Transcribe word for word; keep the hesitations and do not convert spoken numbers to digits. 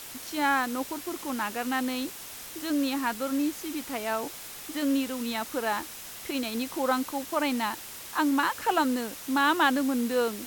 दुखुथिया नखरफोरखौ नागारनानै जोंनि हादरनि सिबिथायाव जोंनि रौनियाफोरा थैनायनि खौरांखौ फरायना आं मा खालामनो मा मानो मोन्दों।